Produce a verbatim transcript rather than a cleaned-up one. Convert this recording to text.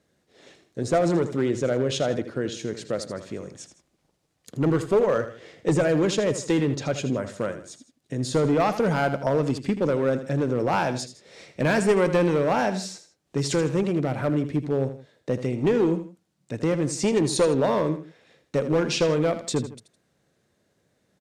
And so that was number three, is that I wish I had the courage to express my feelings. Number four is that I wish I had stayed in touch with my friends. And so the author had all of these people that were at the end of their lives. And as they were at the end of their lives, they started thinking about how many people that they knew that they haven't seen in so long that weren't showing up to